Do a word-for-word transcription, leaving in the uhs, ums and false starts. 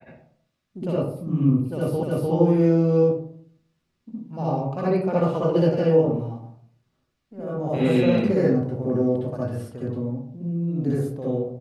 じゃあ、うん、じゃあ、そう、じゃあそういう、まあ、仮から外れたような、いや、まあ、う私が綺麗ん。なところとかですけど、んですと、